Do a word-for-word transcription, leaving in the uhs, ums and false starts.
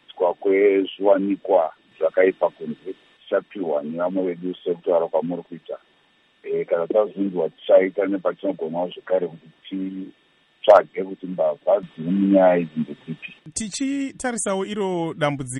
kwezviwanikwa zvakaipa kunze tichapiwa nevamwe vedu sekutaura kwamuri kuita. E, kana tazvinzwa tichaita nepatinogonawo zvekare kuti titsvage kuti mbavha dziri munyaya idzi ndedzipi. Tichitarisawo iro dambudziko